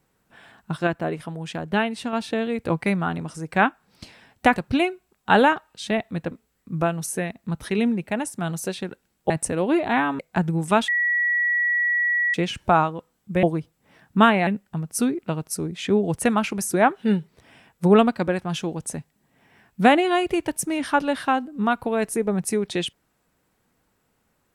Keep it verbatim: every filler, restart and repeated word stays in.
אחרי התהליך אמרו שעדיין נשארה שארית, אוקיי, מה אני מחזיקה? מטפלים עלה שבנושא מתחילים להיכנס מהנושא של אצל אורי, היה התגובה שיש פער באורי. מה היה המצוי לרצוי? שהוא רוצה משהו מסוים, והוא לא מקבל את מה שהוא רוצה. ואני ראיתי את עצמי אחד לאחד, מה קורה אצלי במציאות שיש